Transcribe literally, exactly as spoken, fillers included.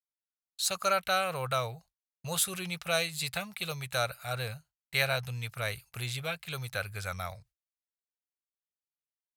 सकराता र'डआव मसूरीनिफ्राय जिथाम किल'मिटार आरो देहरादूननिफ्राय ब्रैजिबा किल'मिटार गोजानाव।